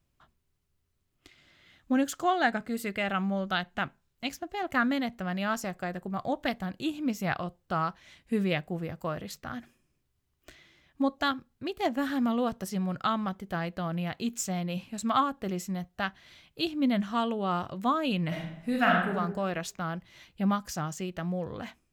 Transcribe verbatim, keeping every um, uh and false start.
Mun yksi kollega kysyi kerran multa, että eikö mä pelkään menettäväni asiakkaita, kun mä opetan ihmisiä ottaa hyviä kuvia koiristaan. Mutta miten vähän mä luottaisin mun ammattitaitooni ja itseeni, jos mä ajattelisin, että ihminen haluaa vain hyvän kuvan koirastaan ja maksaa siitä mulle.